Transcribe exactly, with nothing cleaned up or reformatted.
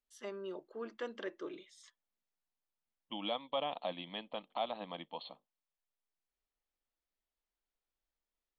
Semioculto entre tules. Tu lámpara alimentan alas de mariposa.